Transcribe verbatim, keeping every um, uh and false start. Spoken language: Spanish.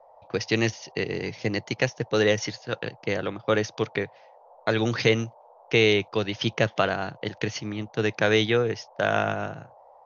cuestiones, eh, genéticas, te podría decir so eh, que a lo mejor es porque algún gen que codifica para el crecimiento de cabello está